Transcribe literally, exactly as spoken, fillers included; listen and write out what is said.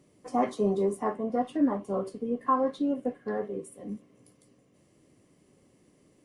Habitat changes have been detrimental to the ecology of the Kura Basin.